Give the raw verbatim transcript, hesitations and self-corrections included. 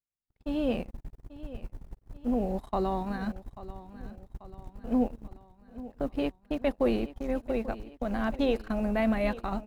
พี่พี่หนูขอร้องนะขอร้องนะขอร้องนะหนูคือพี่พี่ไปคุยพี่ไปคุยกับหัวหน้าพี่อีกครั้งหนึ่งได้ไหมอะคะ